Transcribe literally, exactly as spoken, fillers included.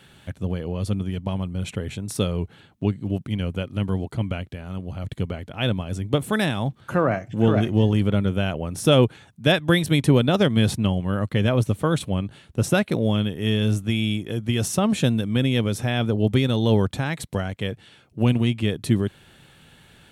back to the way it was under the Obama administration. So we'll, we'll, you know, that number will come back down, and we'll have to go back to itemizing. But for now, correct, we'll correct. we'll leave it under that one. So that brings me to another misnomer. Okay, that was the first one. The second one is the the assumption that many of us have that we'll be in a lower tax bracket when we get to. Re-